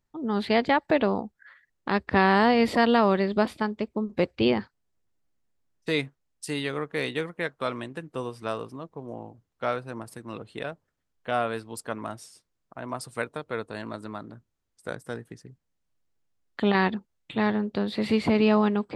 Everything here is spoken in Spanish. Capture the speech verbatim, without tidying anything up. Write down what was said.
No sé allá, pero acá esa labor es bastante competida. Sí, sí, yo creo que, yo creo que actualmente en todos lados, ¿no? Como cada vez hay más tecnología, cada vez buscan más. Hay más oferta, pero también más demanda. Está, está difícil. Claro, claro, entonces sí sería bueno